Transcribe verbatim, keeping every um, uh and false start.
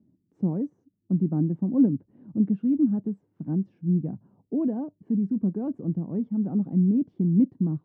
Zeus und die Bande vom Olymp. Und geschrieben hat es Franz Schwieger. Oder für die Supergirls unter euch haben wir auch noch ein Mädchen-Mitmach-